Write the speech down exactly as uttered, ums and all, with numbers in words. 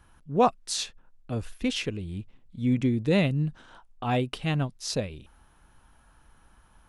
What officially you do then, I cannot say.